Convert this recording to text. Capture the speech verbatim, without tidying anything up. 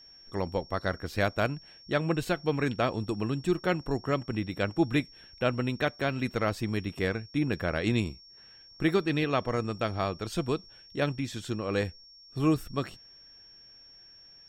Kelompok pakar kesehatan yang mendesak pemerintah untuk meluncurkan program pendidikan publik dan meningkatkan literasi Medicare di negara ini. Berikut ini laporan tentang hal tersebut yang disusun oleh Ruth McKee.